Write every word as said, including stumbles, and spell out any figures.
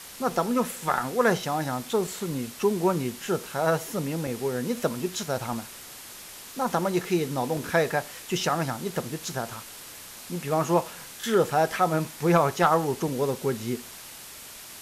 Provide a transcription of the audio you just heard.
那咱们就反过来想想，这次你中国你制裁四名美国人，你怎么去制裁他们？那咱们也可以脑洞开一开，就想一想你怎么去制裁他。你比方说制裁他们不要加入中国的国籍，